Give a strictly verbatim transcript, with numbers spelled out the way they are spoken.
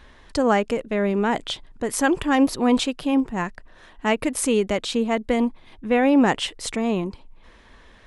to like it very much, but sometimes when she came back, I could see that she had been very much strained.